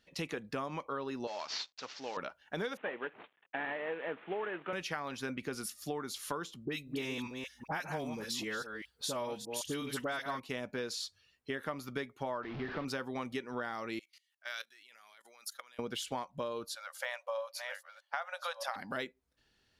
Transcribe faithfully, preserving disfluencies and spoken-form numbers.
take a dumb early loss to Florida. And they're the favorites. And, and Florida is going to challenge them because it's Florida's first big game at home this year. So students are back on campus. Here comes the big party. Here comes everyone getting rowdy. Uh, you know, everyone's coming in with their swamp boats and their fan boats, and having a good time, right?